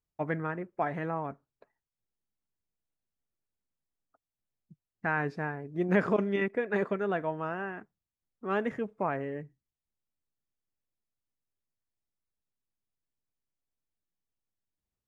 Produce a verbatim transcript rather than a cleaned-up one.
พอเป็นม้านี่ปล่อยให้รอดใช่ใช่กินในคนไงเครื่องในคนอร่อยกว่าม้าม้านี่คือปล่อย